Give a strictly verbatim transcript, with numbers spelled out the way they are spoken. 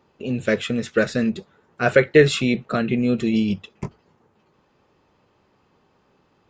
infection is present, affected sheep continue to eat.